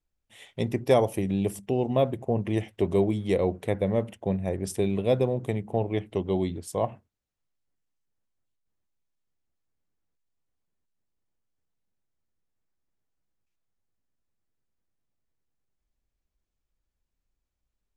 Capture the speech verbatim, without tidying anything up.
انت بتعرفي الفطور ما بيكون ريحته قوية او كذا، ما بتكون هاي، بس الغدا ممكن يكون ريحته قوية، صح؟